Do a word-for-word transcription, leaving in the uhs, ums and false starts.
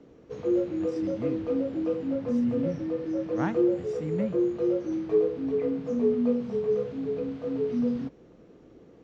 I see you. I see you. Right? I see me.